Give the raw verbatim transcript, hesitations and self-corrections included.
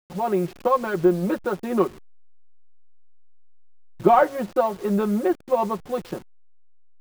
running shomer b'mitzvah sinut. Guard yourself in the mitzvah of affliction.